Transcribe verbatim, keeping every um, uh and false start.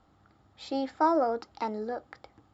She followed and looked.